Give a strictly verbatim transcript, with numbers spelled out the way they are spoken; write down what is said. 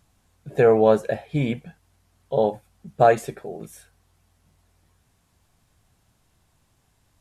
There was a heap of bicycles.